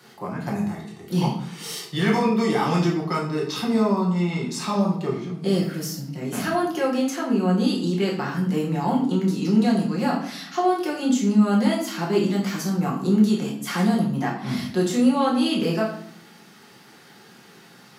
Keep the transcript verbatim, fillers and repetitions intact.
갖는다 이렇게 되고 예. 일본도 양원제 국가인데 참여원이 상원격이죠? 네, 그렇습니다. 이 상원격인 참의원이 이백사십사 명, 임기 육 년이고요. 하원격인 중의원은 사백칠십오 명, 임기 사 년입니다. 음. 또 중의원이 내각